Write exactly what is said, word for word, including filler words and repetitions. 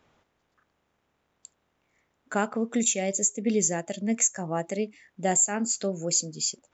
как выключается стабилизатор на экскаваторе досан сто восемьдесят